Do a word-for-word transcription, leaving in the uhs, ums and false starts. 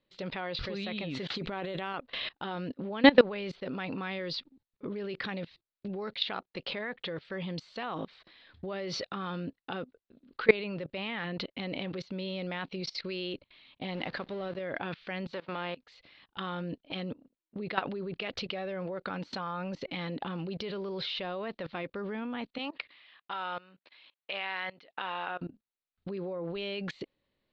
Powers for Please. a second, since you brought it up. Um, one of the ways that Mike Myers really kind of workshopped the character for himself was um, uh, creating the band, and it was me and Matthew Sweet and a couple other uh, friends of Mike's, um, and we got we would get together and work on songs, and um, we did a little show at the Viper Room, I think, um, and um, we wore wigs.